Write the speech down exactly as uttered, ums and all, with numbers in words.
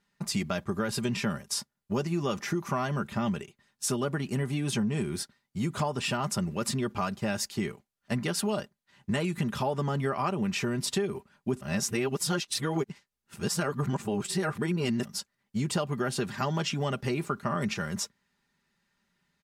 Brought to you by Progressive Insurance. Whether you love true crime or comedy, celebrity interviews or news, you call the shots on what's in your podcast queue. And guess what? Now you can call them on your auto insurance too with You tell Progressive how much you want to pay for car insurance,